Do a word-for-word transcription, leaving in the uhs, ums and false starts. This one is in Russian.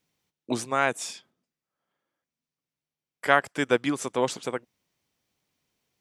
узнать, как ты добился того, чтобы тебя так